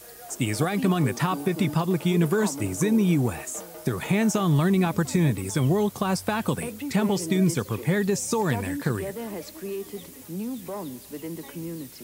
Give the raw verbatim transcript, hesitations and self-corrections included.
University is ranked among the top fifty public universities in the U S Through hands-on learning opportunities and world-class faculty, Temple students are prepared to soar in their career. Has created new bonds within the community.